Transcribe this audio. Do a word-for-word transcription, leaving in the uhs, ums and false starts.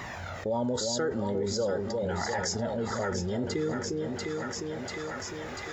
will almost certainly result in our accidentally carving into